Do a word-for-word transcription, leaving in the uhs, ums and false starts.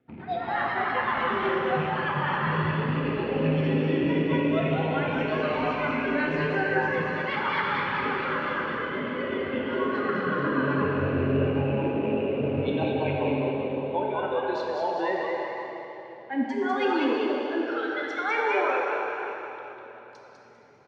Enough, Michael. Going on about this for all day. I'm telling you, I'm caught in a time warp.